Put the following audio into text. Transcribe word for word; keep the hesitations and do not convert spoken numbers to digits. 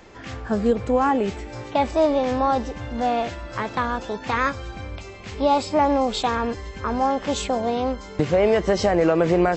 הווירטואלית. כיף לי ללמוד באתר הכיתה. יש לנו שם המון קישורים. לפעמים יוצא שאני לא מבין מה